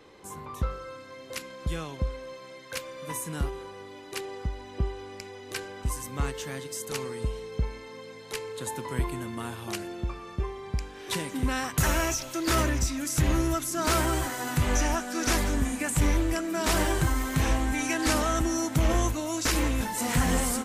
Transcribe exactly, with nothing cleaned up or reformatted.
Yo, listen up. This is my tragic story. Just the breaking of my heart. Check it. 나 아직도 너를 지울 수 없어. 자꾸 자꾸 네가 생각나. 네가 너무 보고 싶어.